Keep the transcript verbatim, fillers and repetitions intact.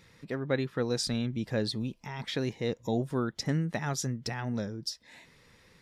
Thank everybody for listening, because we actually hit over ten thousand downloads.